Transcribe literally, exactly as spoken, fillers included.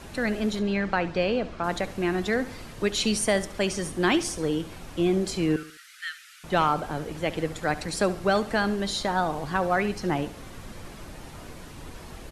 An engineer by day, a project manager, which she says places nicely into the job of executive director. So welcome, Michelle. How are you tonight?